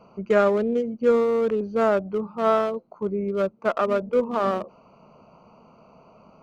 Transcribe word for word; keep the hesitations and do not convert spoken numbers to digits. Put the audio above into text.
ryawe ni ryo rizaduha kuribata abaduha